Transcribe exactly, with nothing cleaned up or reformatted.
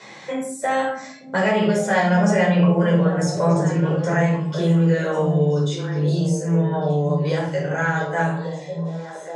Pensa magari questa è una cosa che hanno in comune con sport tipo trekking o ciclismo o via ferrata.